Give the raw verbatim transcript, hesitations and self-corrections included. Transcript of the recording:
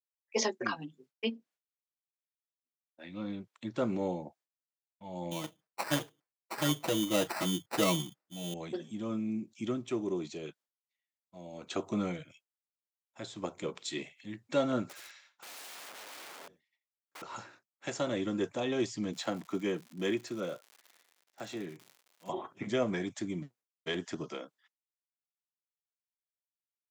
그게 음. 설득하면 좋을지. 아 이거는 일단 뭐 어 차이 차이점과 장점 뭐 네. 이런 이런 쪽으로 이제 어 접근을 할 수밖에 없지. 일단은 하 회사나 이런 데 딸려 있으면 참 그게 메리트가 사실 어 굉장한 메리트긴 메리트거든.